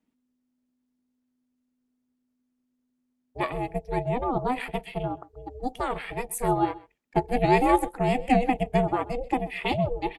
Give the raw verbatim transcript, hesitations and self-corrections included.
لا هي كانت مليانة والله حاجات حلوة، كنا بنطلع رحلات سوا، كانت بيبقى ليها ذكريات جميلة جدا. وبعدين كان الحلو إن